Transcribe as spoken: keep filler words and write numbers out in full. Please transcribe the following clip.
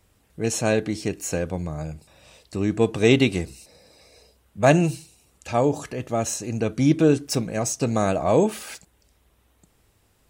weshalb ich jetzt selber mal darüber predige. Wann taucht etwas in der Bibel zum ersten Mal auf?